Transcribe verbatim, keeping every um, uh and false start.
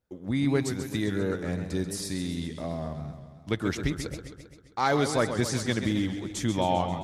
we went to the theater and did see um, Licorice Pizza. I was like, this is going to be too long.